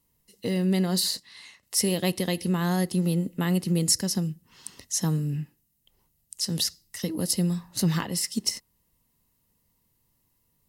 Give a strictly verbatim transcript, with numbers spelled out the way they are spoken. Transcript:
øh, men også til rigtig, rigtig meget af de men, mange af de mennesker, som, som, som skriver til mig, som har det skidt.